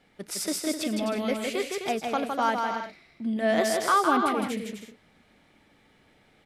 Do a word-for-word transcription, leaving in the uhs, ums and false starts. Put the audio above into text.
With Sister Timori Lifshitz, a qualified nurse, I want to introduce